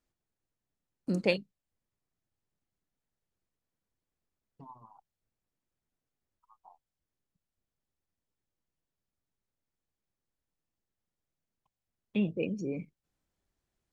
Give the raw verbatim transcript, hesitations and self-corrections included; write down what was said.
Entende? Entendi.